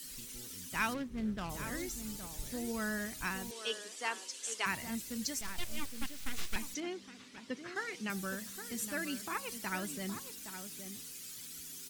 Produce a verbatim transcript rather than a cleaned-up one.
thousand dollars for um, exempt status. And just perspective, the current number is thirty-five thousand dollars.